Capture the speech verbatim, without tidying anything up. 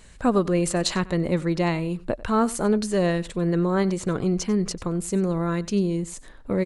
Probably such happen every day, but pass unobserved when the mind is not intent upon similar ideas or